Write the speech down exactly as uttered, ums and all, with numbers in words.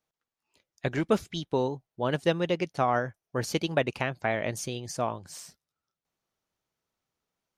A group of people, one of them with a guitar, were sitting by the campfire and singing songs.